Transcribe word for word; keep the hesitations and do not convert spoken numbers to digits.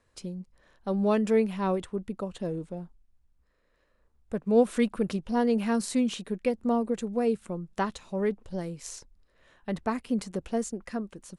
and wondering how it would be got over, but more frequently planning how soon she could get Margaret away from that horrid place, and back into the pleasant comforts of